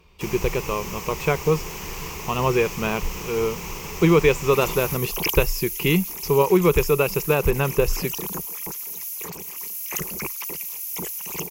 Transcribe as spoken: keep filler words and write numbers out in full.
titeket a, a tagsághoz, hanem azért, mert ö, úgy volt, hogy ezt az adást lehet nem is tesszük ki. Szóval úgy volt, hogy ezt az adást ezt lehet, hogy nem tesszük